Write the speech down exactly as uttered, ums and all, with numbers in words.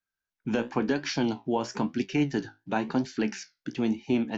The production was complicated by conflicts between him and